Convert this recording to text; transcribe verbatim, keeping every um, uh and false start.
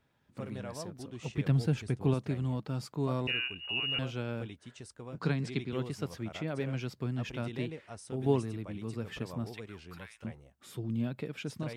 Opýtam sa špekulatívnu otázku, ale že ukrajinskí piloti sa cvičia a vieme, že Spojené štáty povolili vývoz ef šestnásť. Sú nejaké ef šestnásť